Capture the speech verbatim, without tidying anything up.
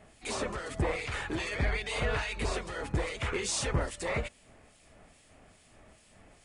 It's your birthday. Live every day like it's your birthday. It's your birthday.